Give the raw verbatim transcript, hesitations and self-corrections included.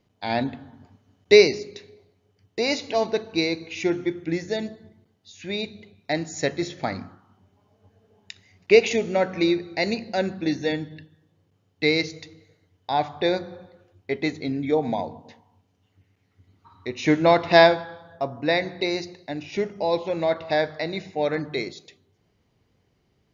And taste. Taste of the cake should be pleasant, sweet and satisfying. Cake should not leave any unpleasant taste after it is in your mouth. It should not have a bland taste and should also not have any foreign taste.